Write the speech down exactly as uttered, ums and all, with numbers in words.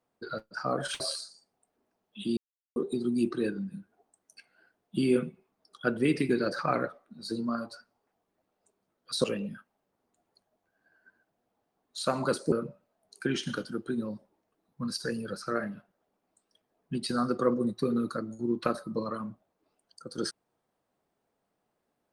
от Харшас и, и другие преданные. И Адвейты и Гададхар занимают служение. Сам Господь Кришна, который принял в настроении Радхарани, Нитьянанда Прабху, никто иной, как Гуру Татха Баларам, который